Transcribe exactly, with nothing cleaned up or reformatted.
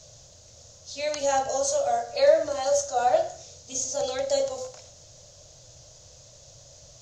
Here we have also our Air Miles card. This is another type of